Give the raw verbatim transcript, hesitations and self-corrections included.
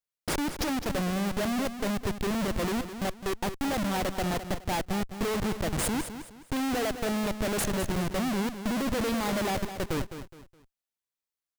ಸೂಚ್ಯಂಕವನ್ನು ಎಂಬತ್ತೆಂಟು ಕೇಂದ್ರಗಳು ಮತ್ತು ಅಖಿಲ ಭಾರತ ಮಟ್ಟಕ್ಕಾಗಿ ಕ್ರೋಢೀಕರಿಸಿ ತಿಂಗಳ ಕೊನೆಯ ಕೆಲಸದ ದಿನದಂದು ಬಿಡುಗಡೆ ಮಾಡಲಾಗುತ್ತದೆ.